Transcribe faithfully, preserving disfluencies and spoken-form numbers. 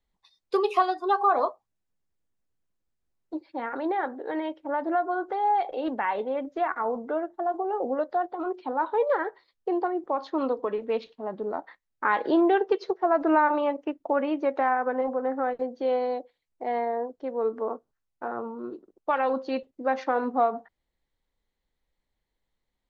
তুমি খেলাধুলা করো? হ্যাঁ, আমি না মানে খেলাধুলা বলতে এই বাইরের যে আউটডোর খেলাগুলো ওগুলো তো আর তেমন খেলা হয় না, কিন্তু আমি পছন্দ করি বেশ খেলাধুলা। আর ইনডোর কিছু খেলাধুলা আমি আর কি করি, যেটা মানে মনে হয় যে আহ, কি বলবো, আম, করা উচিত বা সম্ভব।